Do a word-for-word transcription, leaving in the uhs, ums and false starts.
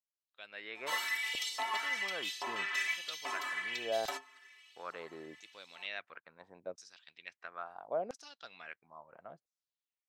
Cuando llegué, fue todo muy distinto. Más que todo por la comida, por el tipo de moneda, porque en ese entonces Argentina estaba, bueno, no estaba tan mal como ahora, ¿no?